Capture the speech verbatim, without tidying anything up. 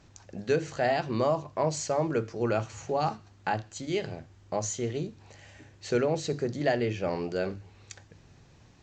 Deux frères morts ensemble pour leur foi à Tyr, en Syrie, selon ce que dit la légende.